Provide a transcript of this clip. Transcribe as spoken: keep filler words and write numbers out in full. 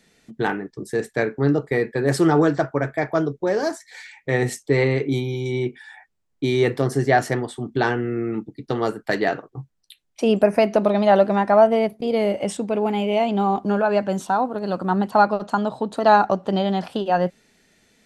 plan. Entonces te recomiendo que te des una vuelta por acá cuando puedas, este, y, y entonces ya hacemos un plan un poquito más detallado, ¿no? Sí, perfecto, porque mira, lo que me acabas de decir es súper buena idea y no, no lo había pensado, porque lo que más me estaba costando justo era obtener energía.